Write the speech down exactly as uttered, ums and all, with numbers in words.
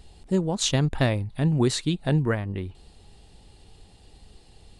There was champagne and whiskey and brandy.